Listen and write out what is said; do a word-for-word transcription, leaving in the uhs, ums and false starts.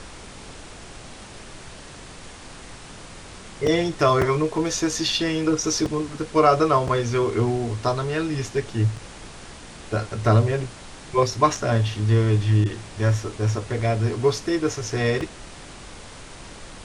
É, então, eu não comecei a assistir ainda essa segunda temporada, não, mas eu, eu tá na minha lista aqui. Tá, tá na minha lista. Gosto bastante de, de- dessa, dessa pegada. Eu gostei dessa série.